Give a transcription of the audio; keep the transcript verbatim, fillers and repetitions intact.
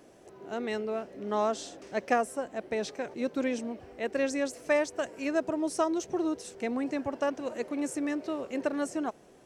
Amêndoa, nós, a caça, a pesca e o turismo. É três dias de festa e da promoção dos produtos, que é muito importante, é conhecimento internacional.